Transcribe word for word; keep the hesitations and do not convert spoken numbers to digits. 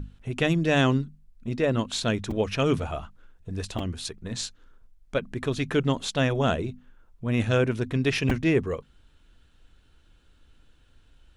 He came down, he dare not say to watch over her in this time of sickness, but because he could not stay away when he heard of the condition of Deerbrook.